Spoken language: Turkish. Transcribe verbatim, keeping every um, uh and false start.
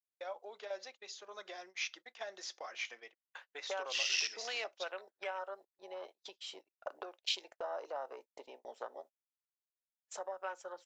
Ya o gelecek restorana gelmiş gibi kendi siparişini verip restorana ya ödemesini şunu yaparım. Yapacak. Yarın yine iki kişi, dört kişilik daha ilave ettireyim o zaman. Sabah ben sana